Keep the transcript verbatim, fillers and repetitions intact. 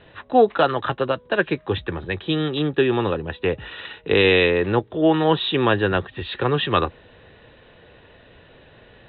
福岡の方だったら結構知ってますね。金印というものがありまして、えー、のこの島じゃなくて鹿の島だった。